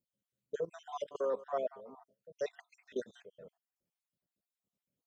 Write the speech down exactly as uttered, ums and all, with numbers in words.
No matter a problem, they can be good for them.